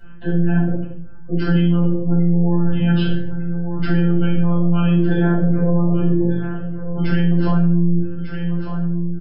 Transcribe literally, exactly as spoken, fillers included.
Didn't happen. The dream of money more than the answer. The dream of making all the money, did happen, all the money, did happen. The dream of fun, the dream of fun.